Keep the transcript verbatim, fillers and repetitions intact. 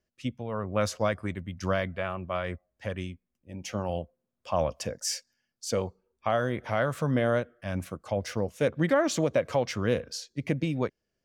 people are less likely to be dragged down by petty internal politics. So hire, hire for merit and for cultural fit, regardless of what that culture is. It could be what